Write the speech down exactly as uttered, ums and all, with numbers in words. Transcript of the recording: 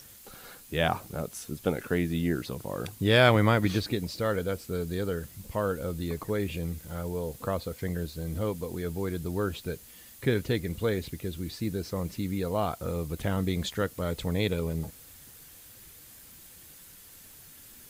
yeah, that's it's been a crazy year so far. Yeah, we might be just getting started. That's the, the other part of the equation. Uh, we'll cross our fingers and hope, but we avoided the worst that could have taken place, because we see this on T V a lot, of a town being struck by a tornado, and